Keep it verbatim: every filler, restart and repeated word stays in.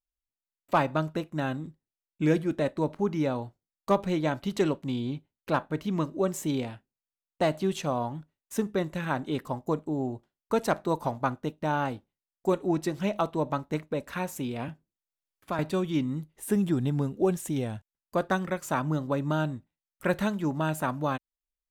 ฝ่ายบังเต็กนั้นเหลืออยู่แต่ตัวผู้เดียวก็พยายามที่จะหลบหนีกลับไปที่เมืองอ้วนเซียแต่จิ้วฉองซึ่งเป็นทหารเอกของกวนอูก็จับตัวของบังเต็กได้กวนอูจึงให้เอาตัวบังเต็กไปฆ่าเสียฝ่ายโจวหยินซึ่งอยู่ในเมืองอ้วนเซียก็ตั้งรักษาเมืองไว้มั่นกระทั่งอยู่มาสามวัน